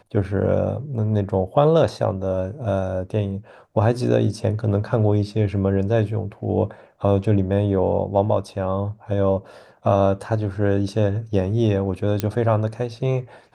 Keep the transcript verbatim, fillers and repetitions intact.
就是那那种欢乐向的呃电影。我还记得以前可能看过一些什么《人在囧途》，还有就里面有王宝强，还有呃他就是一些演绎，我觉得就非常的开心。